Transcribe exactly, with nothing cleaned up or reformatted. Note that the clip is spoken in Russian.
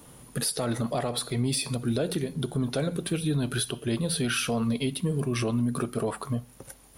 Представленном арабской миссией наблюдатели документально подтверждены преступления, совершенные этими вооруженными группировками.